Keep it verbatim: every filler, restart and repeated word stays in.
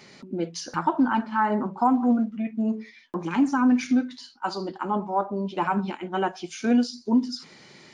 mit Karottenanteilen und Kornblumenblüten und Leinsamen schmückt. Also mit anderen Worten, wir haben hier ein relativ schönes, buntes